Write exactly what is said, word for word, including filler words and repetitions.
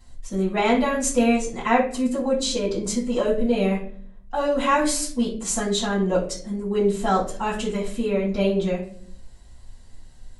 So they ran downstairs and out through the woodshed into the open air. Oh, how sweet the sunshine looked and the wind felt after their fear and danger.